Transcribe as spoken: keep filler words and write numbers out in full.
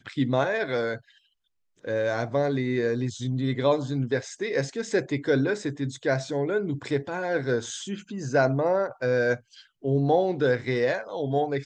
primaire euh, euh, avant les, les, uni- les grandes universités. Est-ce que cette école-là, cette éducation-là nous prépare euh, suffisamment euh, au monde réel, au monde